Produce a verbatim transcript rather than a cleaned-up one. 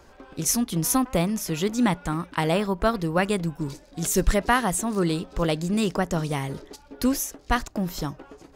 Ils sont une centaine ce jeudi matin à l'aéroport de Ouagadougou. Ils se préparent à s'envoler pour la Guinée équatoriale. Tous partent confiants.